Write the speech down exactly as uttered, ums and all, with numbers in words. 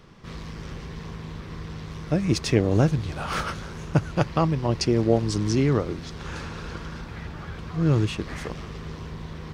I think he's tier eleven, you know. I'm in my tier ones and zeros. Oh, this should be fun.